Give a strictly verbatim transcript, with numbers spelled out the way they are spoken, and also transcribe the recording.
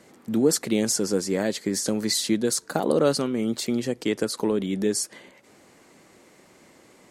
Duas crianças asiáticas estão vestidas calorosamente em jaquetas coloridas